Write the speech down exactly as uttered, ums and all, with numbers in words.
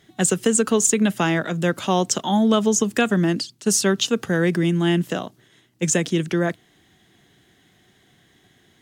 as a physical signifier of their call to all levels of government to search the Prairie Green landfill. Executive Director